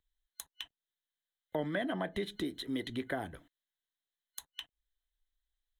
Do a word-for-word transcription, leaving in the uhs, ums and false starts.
Omena matich tich mit gi kado.